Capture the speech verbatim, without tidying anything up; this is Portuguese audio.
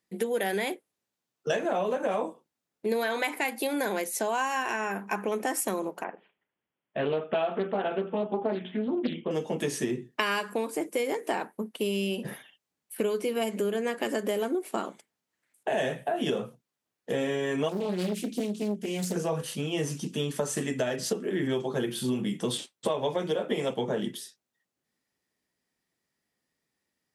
dura, né? Legal, legal. Não é um mercadinho, não. É só a, a plantação, no caso. Ela tá preparada para um apocalipse zumbi quando acontecer. Ah, com certeza tá. Porque fruta e verdura na casa dela não falta. É, aí, ó. É, normalmente quem, quem tem essas hortinhas e que tem facilidade sobrevive ao apocalipse zumbi. Então sua avó vai durar bem no apocalipse.